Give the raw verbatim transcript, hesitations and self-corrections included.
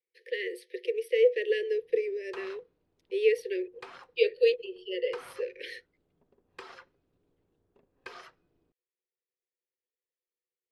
Class, perché mi stavi parlando prima, no? E io sono più a quindici adesso.